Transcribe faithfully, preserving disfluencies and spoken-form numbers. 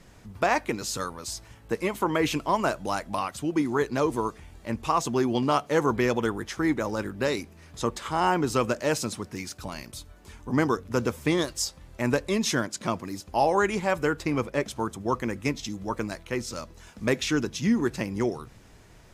back into service, the information on that black box will be written over and possibly will not ever be able to be retrieved at a later date. So time is of the essence with these claims. Remember, the defense and the insurance companies already have their team of experts working against you, working that case up. Make sure that you retain yours.